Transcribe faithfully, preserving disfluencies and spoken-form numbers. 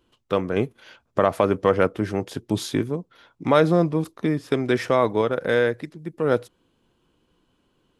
também, para fazer projetos juntos, se possível. Mas uma dúvida que você me deixou agora é que tipo de projetos